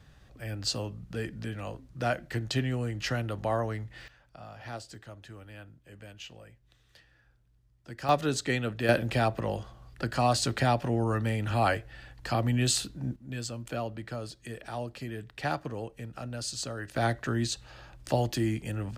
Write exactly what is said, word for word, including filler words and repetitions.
And so they, you know, that continuing trend of borrowing uh, has to come to an end eventually. The confidence gain of debt and capital. The cost of capital will remain high. Communism failed because it allocated capital in unnecessary factories, faulty